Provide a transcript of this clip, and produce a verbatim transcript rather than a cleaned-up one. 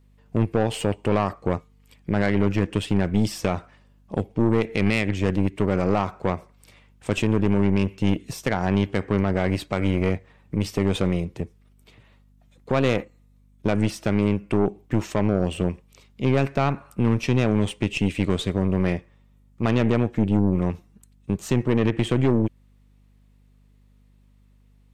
un po' sotto l'acqua, magari l'oggetto si inabissa oppure emerge addirittura dall'acqua, facendo dei movimenti strani per poi magari sparire misteriosamente. Qual è l'avvistamento più famoso? In realtà non ce n'è uno specifico secondo me, ma ne abbiamo più di uno. Sempre nell'episodio